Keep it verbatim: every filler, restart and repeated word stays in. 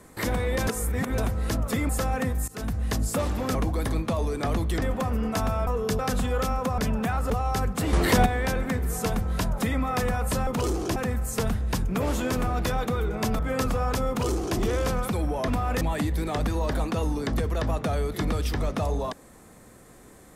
Că e stilă, timp țariță. Mă rugă în cântal în aruche Ивана, la Жирова, меня зла дикая львица. Ты моя царица, нужен алкоголь, напьем за любовь. Снова мои ты надела кандалы, где пропадают и ночью катала.